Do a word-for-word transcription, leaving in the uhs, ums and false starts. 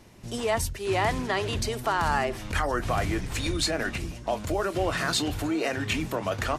E S P N ninety-two point five. Powered by Infuse Energy. Affordable, hassle-free energy from a company.